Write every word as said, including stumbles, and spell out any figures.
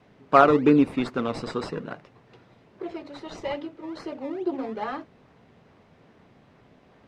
para o benefício da nossa sociedade. Prefeito, o senhor segue para um segundo mandato?